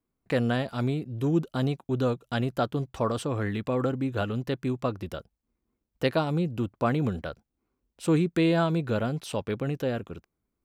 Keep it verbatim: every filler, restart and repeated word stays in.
केन्नाय आमी दूद आनीक उदक आनी तातूंत थोडोसो हळदी पावडरबी घालून तें पिवपाक दितात. तेका आमी दूदपाणी म्हणटात. सो हीं पेयां आमी घरांत सोंपेपणी तयार करतात.